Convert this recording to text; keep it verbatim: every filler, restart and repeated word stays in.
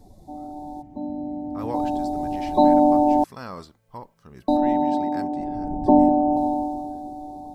I watched as the magician made a bunch of flowers pop from his previously empty hat in awe.